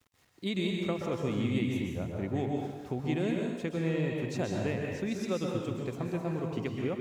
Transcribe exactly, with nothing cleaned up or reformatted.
일 위 프랑스가 저 이 위에 있습니다. 그리고 독일은 최근에 좋지 않은데 스위스가 더 저쪽 끝에 삼 대 삼으로 비겼고요.